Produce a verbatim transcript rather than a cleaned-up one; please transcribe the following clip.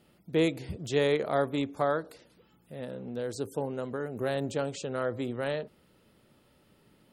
Big J R V Park, and there's a phone number, and Grand Junction R V Ranch.